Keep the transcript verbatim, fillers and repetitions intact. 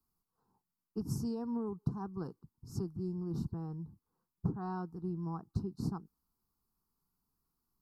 "It's the Emerald Tablet," said the Englishman, proud that he might teach something.